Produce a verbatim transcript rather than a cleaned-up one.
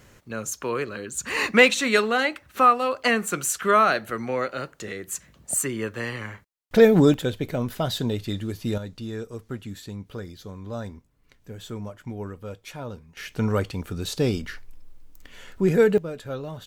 No spoilers. Make sure you like, follow, and subscribe for more updates. See you there. Claire Wood has become fascinated with the idea of producing plays online. They're so much more of a challenge than writing for the stage. We heard about her last